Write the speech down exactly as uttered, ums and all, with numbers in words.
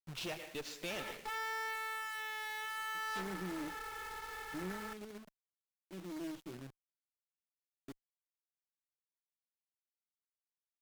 objective standard. Mm-hmm. Mm-hmm.